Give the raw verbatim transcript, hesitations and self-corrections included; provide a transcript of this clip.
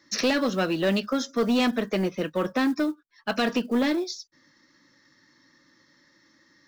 esclavos babilónicos podían pertenecer, por tanto, a particulares